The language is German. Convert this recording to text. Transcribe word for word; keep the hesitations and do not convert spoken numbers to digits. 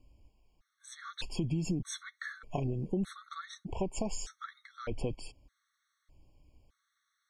Sie hat zu diesem Zweck einen umfangreichen Prozess eingeleitet.